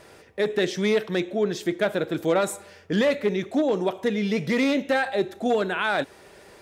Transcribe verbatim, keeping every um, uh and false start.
التشويق ما يكونش في كثرة الفرص، لكن يكون وقت اللي الجرينتا تكون عالية.